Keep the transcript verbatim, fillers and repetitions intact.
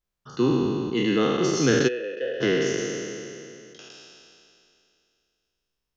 Partout et devint estimateur de la pièce.